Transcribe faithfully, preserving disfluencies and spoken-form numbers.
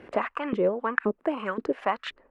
Jack and Jill went up the hill to fetch